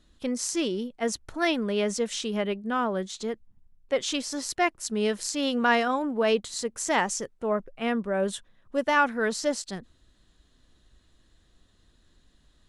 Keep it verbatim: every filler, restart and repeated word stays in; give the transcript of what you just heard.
can see, as plainly as if she had acknowledged it, that she suspects me of seeing my own way to success at Thorpe Ambrose without her assistance.